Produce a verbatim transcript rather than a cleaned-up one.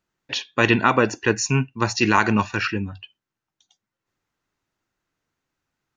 bei den Arbeitsplätzen, was die Lage noch verschlimmert.